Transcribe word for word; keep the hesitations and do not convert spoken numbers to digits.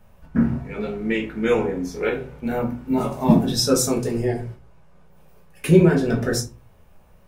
You're gonna make millions, right? No, no, oh, it just says something here. Can you imagine a person?